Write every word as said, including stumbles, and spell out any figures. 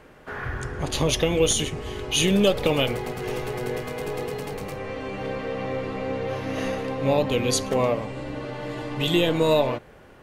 Attends, j'ai quand même reçu. J'ai une note quand même. Mort de l'espoir. Billy est mort.